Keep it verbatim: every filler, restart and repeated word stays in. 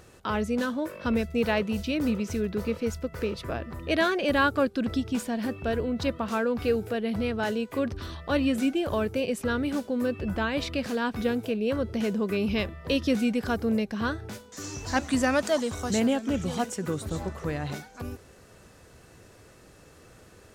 आर्जी ना हो, हमें अपनी राय दीजिए बीबीसी उर्दू के फेसबुक पेज पर। ईरान, इराक और तुर्की की सरहद पर ऊंचे पहाड़ों के ऊपर रहने वाली कुर्द और यजीदी औरतें इस्लामी हुकूमत दाइश के खिलाफ जंग के लिए मुत्तहिद हो गई हैं। एक यजीदी खातून ने कहा, मैंने अपने बहुत से दोस्तों को खोया है।